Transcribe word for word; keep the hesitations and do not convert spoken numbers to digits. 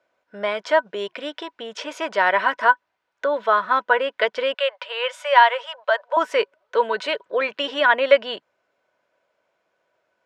मैं जब बेकरी के पीछे से जा रहा था, तो वहाँ पड़े कचरे के ढेर से आ रही बदबू से तो मुझे उल्टी ही आने लगी।